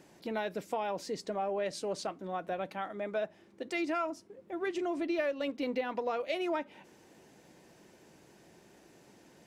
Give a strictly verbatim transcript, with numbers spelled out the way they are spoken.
you know, the file system O S or something like that. I can't remember the details. Original video linked in down below. Anyway,